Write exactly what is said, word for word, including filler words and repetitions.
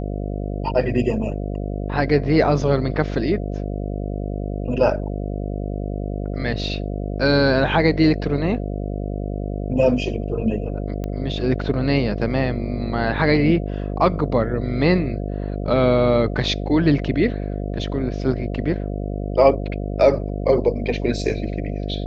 الحاجة دي جماد. الحاجة دي أصغر من كف الإيد؟ لا. ماشي. أه الحاجة دي إلكترونية؟ لا مش إلكترونية لا. م- مش إلكترونية، تمام. الحاجة دي أكبر من أه كشكول الكبير، كشكول السلك الكبير؟ أك... أك... أكبر من كشكول السيف الكبير.